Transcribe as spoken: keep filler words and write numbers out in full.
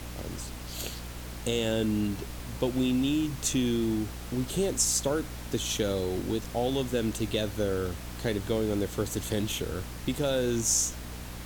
And but we need to we can't start the show with all of them together kind of going on their first adventure, because